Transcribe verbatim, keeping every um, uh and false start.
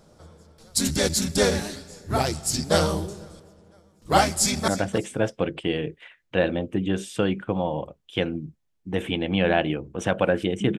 Today, today, right now, right now. Horas extras porque realmente yo soy como quien define mi horario, o sea, por así decirlo.